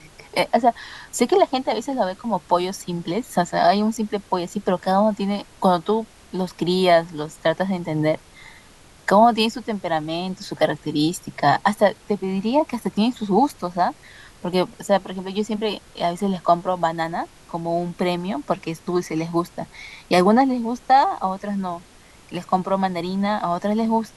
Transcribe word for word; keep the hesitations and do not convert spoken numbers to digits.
Eh, o sea, sé que la gente a veces lo ve como pollos simples, o sea, hay un simple pollo así, pero cada uno tiene, cuando tú los crías, los tratas de entender, cada uno tiene su temperamento, su característica, hasta te pediría que hasta tienen sus gustos, ¿ah? Porque, o sea, por ejemplo, yo siempre a veces les compro banana como un premio porque es dulce, les gusta. Y a algunas les gusta, a otras no. Les compro mandarina, a otras les gusta.